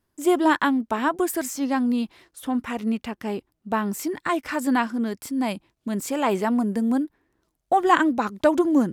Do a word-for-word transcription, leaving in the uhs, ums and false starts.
जेब्ला आं बा बोसोर सिगांनि समफारिनि थाखाय बांसिन आय खाजोना होनो थिननाय मोनसे लाइजाम मोनदोंमोन, अब्ला आं बागदावदोंमोन।